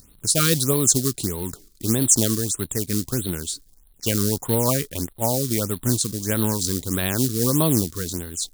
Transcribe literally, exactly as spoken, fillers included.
Besides those who were killed, immense numbers were taken prisoners. General Croy and all the other principal generals in command were among the prisoners.